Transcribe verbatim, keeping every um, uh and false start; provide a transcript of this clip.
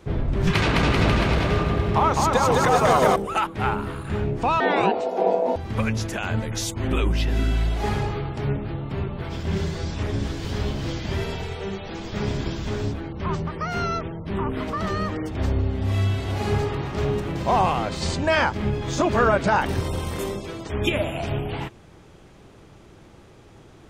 Hostile go! Fight! Punch time explosion. Aw, oh, snap! Super attack! Yeah!